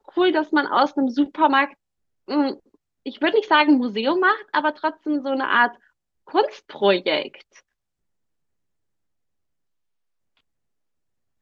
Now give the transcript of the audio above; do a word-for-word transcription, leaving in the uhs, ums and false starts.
cool, dass man aus einem Supermarkt, mh, ich würde nicht sagen Museum macht, aber trotzdem so eine Art Kunstprojekt.